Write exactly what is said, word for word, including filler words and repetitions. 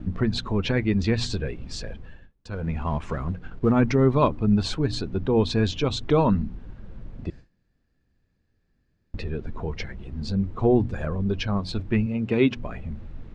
Prince Korchagin's yesterday," he said, turning half round, "when I drove up and the Swiss at the door says, 'Just gone.'" At the Korchagins and called there on the chance of being engaged by him.